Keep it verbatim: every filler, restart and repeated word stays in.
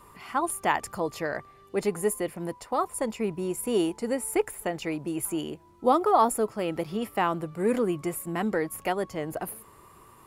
Hallstatt culture, which existed from the twelfth century B C to the sixth century B C. Wongo also claimed that he found the brutally dismembered skeletons of